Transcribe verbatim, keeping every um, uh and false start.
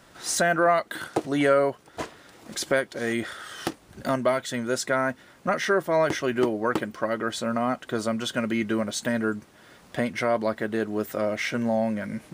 Sandrock Leo. Expect a unboxing of this guy. I'm not sure if I'll actually do a work in progress or not, because I'm just going to be doing a standard paint job like I did with uh, Shenlong and